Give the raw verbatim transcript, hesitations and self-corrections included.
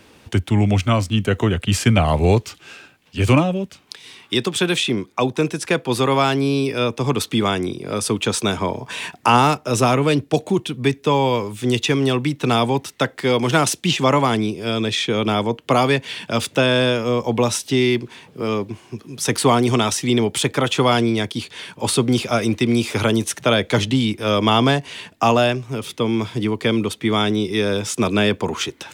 titulu možná znít jako jakýsi návod. Je to návod? Je to především autentické pozorování toho dospívání současného a zároveň pokud by to v něčem měl být návod, tak možná spíš varování než návod právě v té oblasti sexuálního násilí nebo překračování nějakých osobních a intimních hranic, které každý máme, ale v tom divokém dospívání je snadné je porušit.